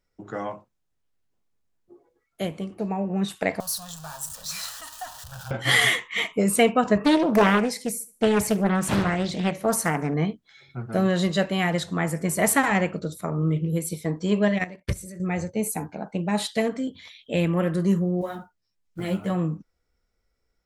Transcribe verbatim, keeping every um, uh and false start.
Local. É, tem que tomar algumas precauções básicas. Isso é importante. Tem lugares que têm a segurança mais reforçada, né? Uhum. Então, a gente já tem áreas com mais atenção. Essa área que eu estou falando mesmo do Recife Antigo, ela é a área que precisa de mais atenção, porque ela tem bastante é, morador de rua, né? Uhum. Então,